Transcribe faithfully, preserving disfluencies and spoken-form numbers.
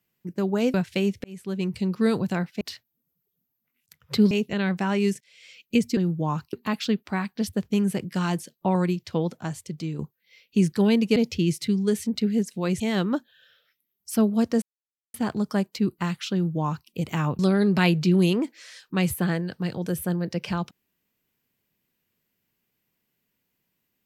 the way of faith-based living congruent with our faith, to faith and our values, is to walk, to actually practice the things that God's already told us to do. He's going to get a tease to listen to his voice, him. So what does that look like to actually walk it out? Learn by doing. My son, my oldest son went to Cal